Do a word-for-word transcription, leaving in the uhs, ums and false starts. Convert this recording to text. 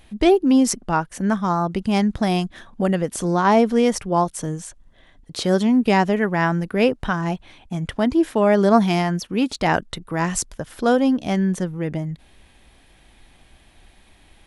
big music box in the hall began playing one of its liveliest waltzes. The children gathered around the great pie, and twenty-four little hands reached out to grasp the floating ends of ribbon.